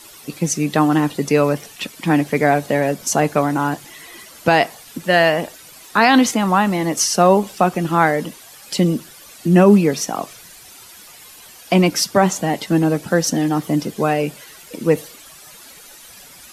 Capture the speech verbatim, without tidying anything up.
because you don't want to have to deal with tr- trying to figure out if they're a psycho or not. But the I understand why, man. It's so fucking hard to n- know yourself and express that to another person in an authentic way with